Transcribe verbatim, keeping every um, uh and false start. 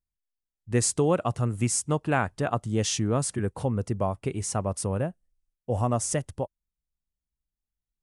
Det står at han visstnok lærte at Jeshua skulle komme tilbake i sabbatsåret, og han har sett på